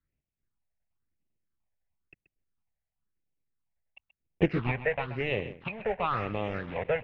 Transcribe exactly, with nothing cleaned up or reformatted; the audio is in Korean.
그치, 그때 당시에 상도가 아마 여덟